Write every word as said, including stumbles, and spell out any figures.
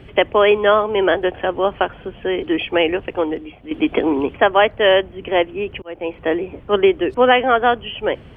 C'était pas énormément de savoir faire ça, ces deux chemins-là, fait qu'on a décidé de déterminer. Ça va être euh, du gravier qui va être installé pour les deux, pour la grandeur du chemin.